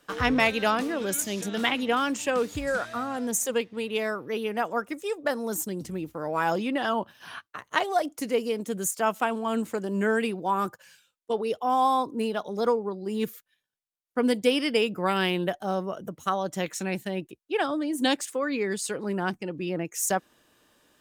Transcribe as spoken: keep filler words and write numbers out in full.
I'm Maggie Dawn. You're listening to the Maggie Dawn Show here on the Civic Media Radio Network. If you've been listening to me for a while, you know I, I like to dig into the stuff I won for the nerdy walk, but we all need a little relief from the day-to-day grind of the politics. And I think, you know, these next four years certainly not going to be an exception.